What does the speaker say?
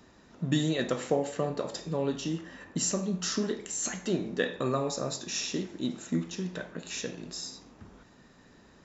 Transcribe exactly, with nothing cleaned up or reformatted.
Being at the forefront of technology is something truly exciting that allows us to shape its future directions.